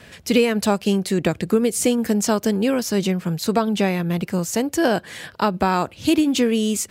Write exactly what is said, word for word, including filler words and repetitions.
Today I'm talking to Doctor Gurmeet Singh, consultant neurosurgeon from Subang Jaya Medical Center, about head injuries